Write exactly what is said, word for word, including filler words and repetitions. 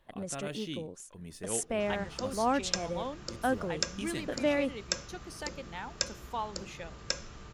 Mister Eagles, a spare, large-headed, ugly, but very... If you took a second now to follow the show.